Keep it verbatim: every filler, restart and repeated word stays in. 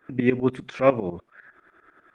be able to travel.